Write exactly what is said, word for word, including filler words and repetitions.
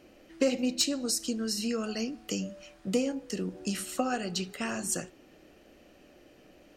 Permitimos que nos violentem dentro e fora de casa.